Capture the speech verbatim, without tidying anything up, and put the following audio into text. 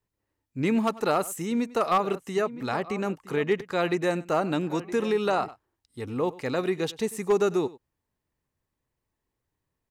ನಿಮ್ ಹತ್ರ ಸೀಮಿತ ಆವೃತ್ತಿಯ ಪ್ಲಾಟಿನಂ ಕ್ರೆಡಿಟ್ ಕಾರ್ಡ್ ಇದೆ ಅಂತ ನಂಗ್ ಗೊತ್ತಿರ್ಲಿಲ್ಲ. ಎಲ್ಲೋ ಕೆಲವ್ರಿಗಷ್ಟೇ ಸಿಗೋದದು.